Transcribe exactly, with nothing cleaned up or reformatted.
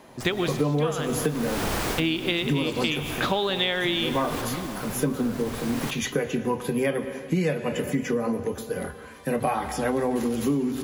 that was done was a, a, a, a culinary remarks on Simpson books and Itchy Scratchy books, and he had a he had a bunch of Futurama books there in a box, and I went over to his booth.